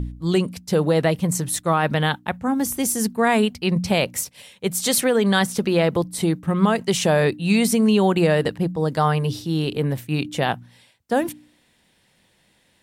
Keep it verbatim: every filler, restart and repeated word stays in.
link to where they can subscribe. And I, I promise this is great in text. It's just really nice to be able to promote the show using the audio that people are going to hear in the future. Don't